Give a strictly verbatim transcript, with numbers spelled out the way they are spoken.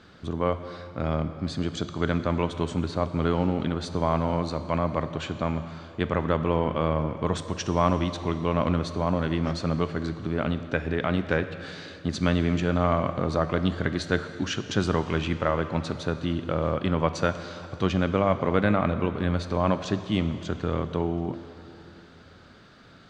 Zhruba, myslím, že před covidem tam bylo sto osmdesát milionů investováno, za pana Bartoše tam je pravda bylo rozpočtováno víc, kolik bylo nainvestováno, nevím, já jsem nebyl v exekutivě ani tehdy, ani teď. Nicméně vím, že na základních registrech už přes rok leží právě koncepce té inovace a to, že nebyla provedena a nebylo investováno předtím, před tou